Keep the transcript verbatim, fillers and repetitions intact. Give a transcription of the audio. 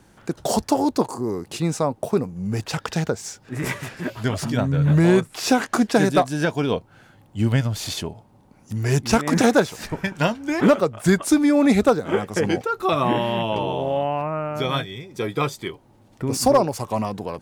でことごとくキリンさんはこういうのめちゃくちゃ下手ですでも好きなんだよねめちゃくちゃ下手。じゃあこれど夢の師匠めちゃくちゃ下手でしょなんでなんか絶妙に下手じゃないなんかその下手かなじゃあ何じゃあ出してよ空の魚とかだっ